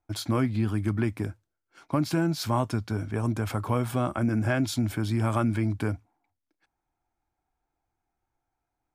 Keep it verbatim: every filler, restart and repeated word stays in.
als neugierige Blicke. Constance wartete, während der Verkäufer einen Hanson für sie heranwinkte.